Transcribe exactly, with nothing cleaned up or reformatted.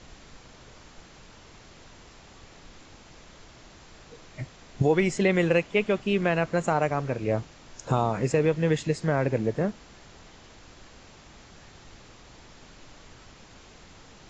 वो भी इसलिए मिल रखी है क्योंकि मैंने अपना सारा काम कर लिया। हाँ, इसे भी अपनी विश लिस्ट में ऐड कर लेते हैं।